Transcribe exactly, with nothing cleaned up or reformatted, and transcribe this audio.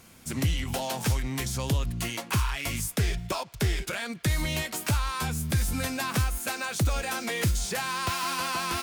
Мій вогонь, мій солодкий айс. Ти топ-ти, тремти мій екстаз. Тисни на газ, це наш зоряний час.